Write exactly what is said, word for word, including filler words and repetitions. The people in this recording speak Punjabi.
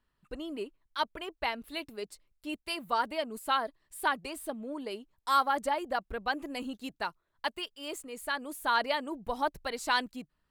ਕੰਪਨੀ ਨੇ ਆਪਣੇ ਪੈਂਫ਼ਲਿਟ ਵਿੱਚ ਕੀਤੇ ਵਾਅਦੇ ਅਨੁਸਾਰ ਸਾਡੇ ਸਮੂਹ ਲਈ ਆਵਾਜਾਈ ਦਾ ਪ੍ਰਬੰਧ ਨਹੀਂ ਕੀਤਾ ਅਤੇ ਇਸ ਨੇ ਸਾਨੂੰ ਸਾਰਿਆਂ ਨੂੰ ਬਹੁਤ ਪਰੇਸ਼ਾਨ ਕੀਤਾ।